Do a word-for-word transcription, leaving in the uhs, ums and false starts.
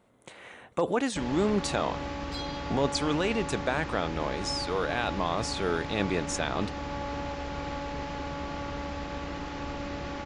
But what is room tone? Well, it's related to background noise, or atmos, or ambient sound.